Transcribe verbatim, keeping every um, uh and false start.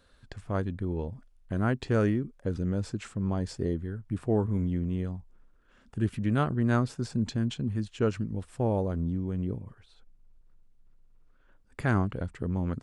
to fight a duel. And I tell you, as a message from my Savior, before whom you kneel, that if you do not renounce this intention, his judgment will fall on you and yours." The Count, after a moment,